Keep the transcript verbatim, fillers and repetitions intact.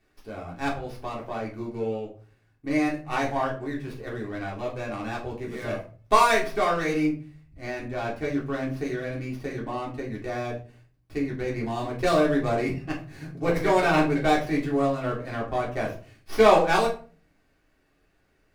uh, Apple, Spotify, Google, man, iHeart, we're just everywhere, and I love that. On Apple, give us yeah. a five-star rating, and uh, tell your friends, tell your enemies, tell your mom, tell your dad, tell your baby mama, tell everybody what's going on with Backstage Joel and our, and our podcast. So, Alec?